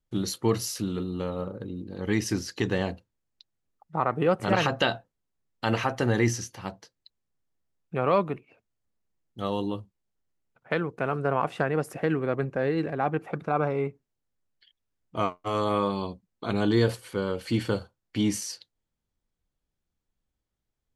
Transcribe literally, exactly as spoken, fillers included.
السبورتس الريسز كده يعني. العربيات انا يعني. حتى انا حتى انا ريسست حتى. يا راجل. اه والله. طب حلو الكلام ده، انا ما اعرفش يعني إيه، بس حلو. طب انت ايه الالعاب اللي بتحب تلعبها ايه؟ آه آه، انا ليا في فيفا بيس.